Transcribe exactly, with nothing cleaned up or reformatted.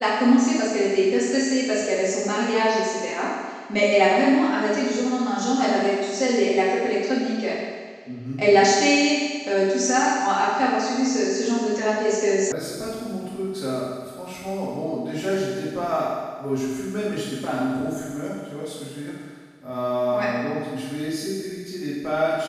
Ça a commencé parce qu'elle était hyper stressée, parce qu'il y avait son mariage, et cetera. Mais elle a vraiment arrêté du jour au lendemain. Genre, elle avait, tu sais, les, la clope électronique. Mm-hmm. Elle l'a acheté, euh, tout ça, après avoir suivi ce, ce genre de thérapie. Est-ce que c'est... c'est pas trop mon truc, ça. Franchement, bon, déjà, j'étais pas... Bon, je fumais, mais j'étais pas un gros fumeur, tu vois ce que je veux dire. Euh, ouais. Donc, je vais essayer d'éviter les patchs.